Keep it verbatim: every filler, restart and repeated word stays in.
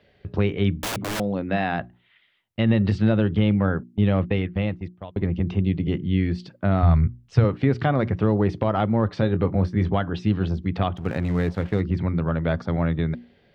play a big role in that. And then just another game where, you know, if they advance, he's probably going to continue to get used. Um, so it feels kind of like a throwaway spot. I'm more excited about most of these wide receivers, as we talked about anyway. So I feel like he's one of the running backs I want to get in there.